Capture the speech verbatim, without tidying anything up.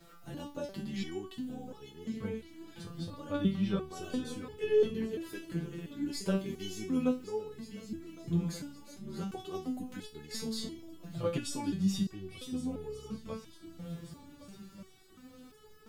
à l'impact des géos qui vont arriver. Oui. Ça ne sera pas négligeable, ça c'est sûr. Et le fait que le, le stack est visible maintenant, est visible, donc ça, ça nous apportera beaucoup plus de licenciés. Alors quelles sont les disciplines justement euh,